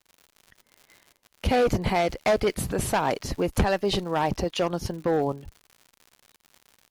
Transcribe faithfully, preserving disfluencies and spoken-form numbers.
Cadenhead edits the site with television writer Jonathan Bourne.